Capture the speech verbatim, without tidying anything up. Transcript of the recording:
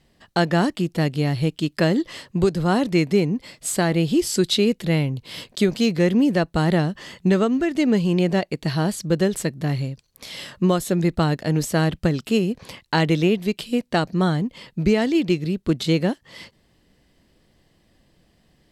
ਅਗਾਹ ਕੀਤਾ ਗਿਆ ਹੈ ਕਿ ਕੱਲ੍ਹ ਬੁੱਧਵਾਰ ਦੇ ਦਿਨ ਸਾਰੇ ਹੀ ਸੁਚੇਤ ਰਹਿਣ, ਕਿਉਂਕਿ ਗਰਮੀ ਦਾ ਪਾਰਾ ਨਵੰਬਰ ਦੇ ਮਹੀਨੇ ਦਾ ਇਤਿਹਾਸ ਬਦਲ ਸਕਦਾ ਹੈ। ਮੌਸਮ ਵਿਭਾਗ ਅਨੁਸਾਰ ਭਲਕੇ ਐਡੀਲੇਡ ਵਿਖੇ ਤਾਪਮਾਨ ਬਿਆਲੀ ਡਿਗਰੀ ਪੁੱਜੇਗਾ,